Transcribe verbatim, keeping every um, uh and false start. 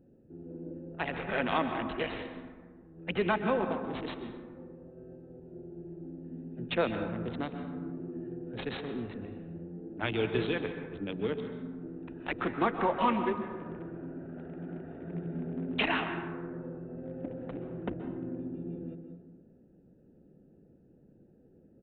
I had to learn Armand, yes. I did not know about the system. And Chun remembers nothing. This is so easily. Now you're a deserter, isn't it worse? I could not go on with... Get out!